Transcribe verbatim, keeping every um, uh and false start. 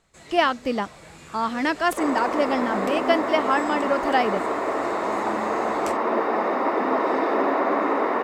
ಆಗ್ತಿಲ್ಲ. ಆ ಹಣಕಾಸಿನ್ ದಾಖಲೆಗಳ್ನ ಬೇಕಂತ್ಲೇ ಹಾಳ್ಮಾಡಿರೋ ಥರ ಇದೆ.